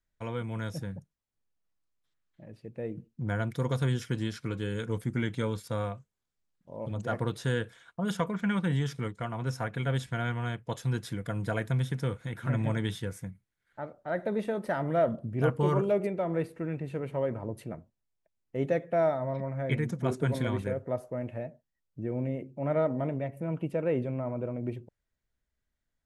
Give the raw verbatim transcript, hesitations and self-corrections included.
ভালোভাবে মনে আছে। হ্যাঁ, সেটাই। ম্যাডাম তোর কথা বিশেষ করে জিজ্ঞেস করলো যে রফিকুলের কি অবস্থা। ও তোমার যাক। তারপর হচ্ছে আমাদের সকল ফ্রেন্ডের কথা জিজ্ঞেস করলো, কারণ আমাদের সার্কেলটা বেশ ম্যাডামের মনে হয় পছন্দের ছিল, কারণ জ্বালাইতাম বেশি তো এই কারণে মনে বেশি আছে। আর আরেকটা বিষয় হচ্ছে আমরা বিরক্ত তারপর করলেও কিন্তু আমরা স্টুডেন্ট হিসেবে সবাই ভালো ছিলাম। এইটা একটা আমার মনে হয় এটাই তো প্লাস পয়েন্ট গুরুত্বপূর্ণ ছিল আমাদের। বিষয়, প্লাস পয়েন্ট। হ্যাঁ, যে উনি ওনারা মানে ম্যাক্সিমাম টিচাররা এই জন্য আমাদের অনেক বেশি